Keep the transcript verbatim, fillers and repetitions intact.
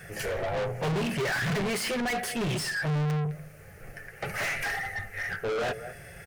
Olivia, have you seen my keys? Well,